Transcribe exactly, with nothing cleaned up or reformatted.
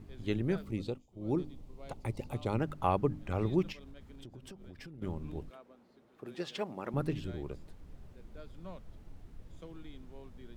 ییٚلہ مےٚ فریزر کھوٗل تہٕ اتہِ اچانک آبہٕ ڈل وُچھ ژٕ گوژھکھ وُچھن میون بُتھ۔ فرجس چھےٚ مرمتٕچ ضروٗرت۔